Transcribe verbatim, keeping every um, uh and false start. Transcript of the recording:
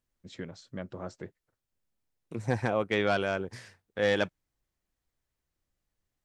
mencionas, me antojaste. Ok, vale, vale. Eh, la